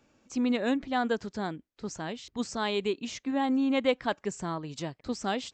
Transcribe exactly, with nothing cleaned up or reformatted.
Timini ön planda tutan TUSAŞ, bu sayede iş güvenliğine de katkı sağlayacak. TUSAŞ,